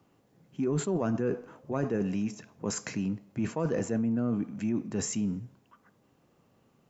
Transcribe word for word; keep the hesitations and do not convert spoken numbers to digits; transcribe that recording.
He also wondered why the list was clean before the examiner viewed the scene.